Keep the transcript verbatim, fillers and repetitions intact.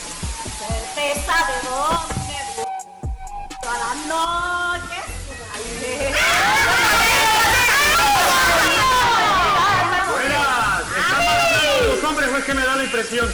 Certeza de dónde toda la noche. ¡Buenas! ¿Están matando los hombres o es que me da la impresión?